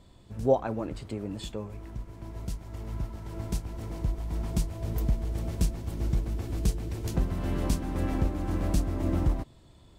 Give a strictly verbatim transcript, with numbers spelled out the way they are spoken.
what I wanted to do in the story.